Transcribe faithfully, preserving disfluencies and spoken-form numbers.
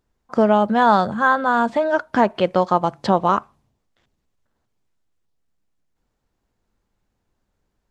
그러면 하나 생각할게. 너가 맞춰봐.